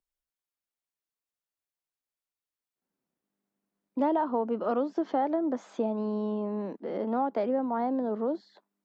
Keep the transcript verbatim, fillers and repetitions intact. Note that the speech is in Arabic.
لا لا هو بيبقى رز فعلا، بس يعني نوع تقريبا معين من الرز